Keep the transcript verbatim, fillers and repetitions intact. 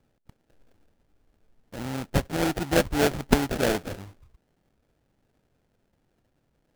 Как-то у тебя плохо получается.